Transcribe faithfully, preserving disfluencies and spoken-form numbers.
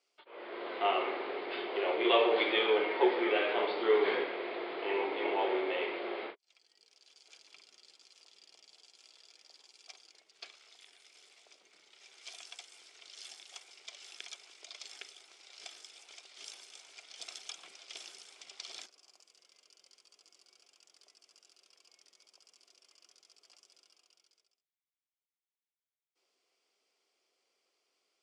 Um, you know, we love what we do, and hopefully that comes through in, in, in what we make.